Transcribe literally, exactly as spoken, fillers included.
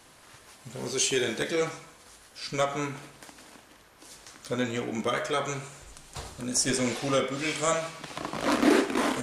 Dann muss ich hier den Deckel schnappen, kann den hier oben beiklappen, dann ist hier so ein cooler Bügel dran.